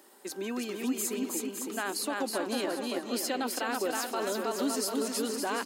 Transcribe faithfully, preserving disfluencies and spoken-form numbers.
dois mil e vinte e cinco, na sua companhia, Luciana Fraguas, falando dos estúdios da